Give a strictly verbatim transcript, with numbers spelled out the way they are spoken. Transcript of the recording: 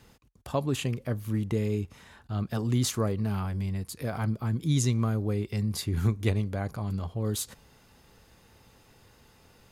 publishing every day, um, at least right now. I mean, it's I'm I'm easing my way into getting back on the horse.